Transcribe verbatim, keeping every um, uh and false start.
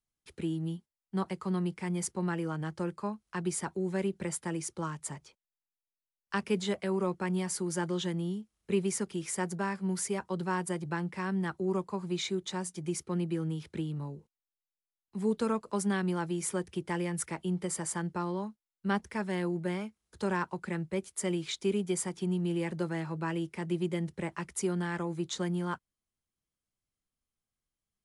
príjmy, no ekonomika nespomalila natoľko, aby sa úvery prestali splácať. A keďže Európania sú zadlžení, pri vysokých sadzbách musia odvádzať bankám na úrokoch vyššiu časť disponibilných príjmov. V útorok oznámila výsledky talianska Intesa Sanpaolo, matka vé ú bé, ktorá okrem päť celá štyri miliardového balíka dividend pre akcionárov vyčlenila